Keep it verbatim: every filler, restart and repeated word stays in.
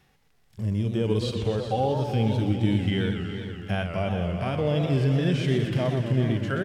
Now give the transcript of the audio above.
And you'll be able to support all the things that we do here at Bible Line. Bible Line is a ministry of Calvary Community Church.